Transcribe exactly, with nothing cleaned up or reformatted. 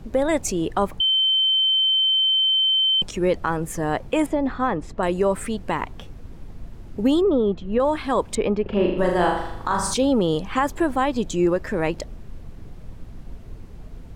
ability of accurate answer is enhanced by your feedback. We need your help to indicate whether Ask Jamie has provided you a correct